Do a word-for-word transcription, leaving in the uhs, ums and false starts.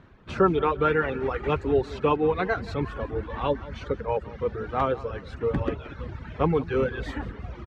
trimmed it up better and like left a little stubble, and I got some stubble, but I just took it off with clippers. I was like, screw it, like I'm gonna do it. Just